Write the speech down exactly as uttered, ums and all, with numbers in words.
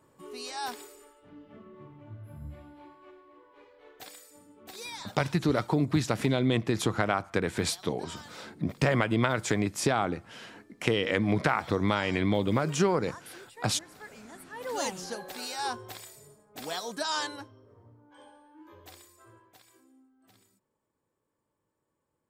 La partitura conquista finalmente il suo carattere festoso. Il tema di marcia iniziale, che è mutato ormai nel modo maggiore, ass- Good, Sophia. Well done.